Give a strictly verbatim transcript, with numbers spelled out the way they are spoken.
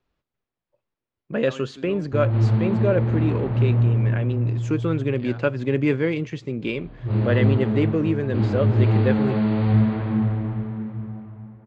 But yeah, so Spain's got Spain's got a pretty okay game. I mean, Switzerland's going to be yeah. tough. It's going to be a very interesting game. But I mean, if they believe in themselves, they can definitely